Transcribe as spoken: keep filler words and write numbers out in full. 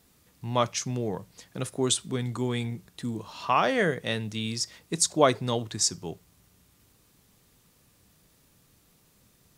much more. And of course, when going to higher N Ds, it's quite noticeable.